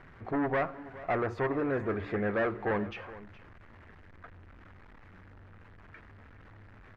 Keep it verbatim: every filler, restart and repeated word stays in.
Cuba, a las órdenes del general Concha.